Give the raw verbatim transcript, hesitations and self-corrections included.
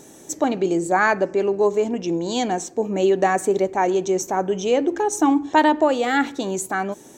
disponibilizada pelo governo de Minas por meio da Secretaria de Estado de Educação para apoiar quem está no